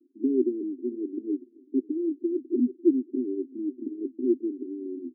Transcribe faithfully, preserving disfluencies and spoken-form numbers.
Well then, proud knight, if thou shalt eat himself, leave my broken arm.